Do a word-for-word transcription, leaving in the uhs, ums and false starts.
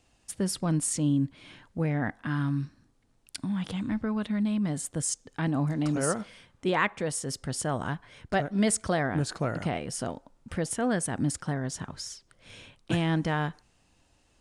It's this one scene where, um, oh, I can't remember what her name is. The I know her name Clara? is, the actress is Priscilla, but Cla- Miss Clara. Miss Clara. Okay, so Priscilla's at Miss Clara's house. And uh,